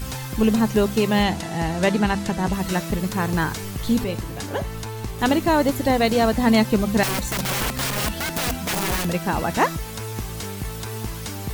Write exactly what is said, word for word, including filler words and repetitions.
මුළු මහත් ලෝකයේම වැඩි මනක් කතා බහට ලක් කරන කාරණා කිහිපයක් පිළිබඳව ඇමරිකාව දෙසට වැඩි අවධානයක් යොමු කරලා ඇමරිකාවට